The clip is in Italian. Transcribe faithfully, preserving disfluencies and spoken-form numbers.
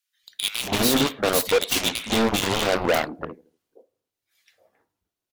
I muri sono aperti di più gli uni agli altri.